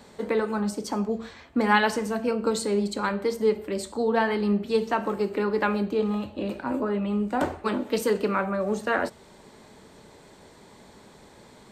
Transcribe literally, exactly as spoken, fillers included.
El pelo con este champú me da la sensación que os he dicho antes de frescura, de limpieza, porque creo que también tiene eh, algo de menta, bueno, que es el que más me gusta.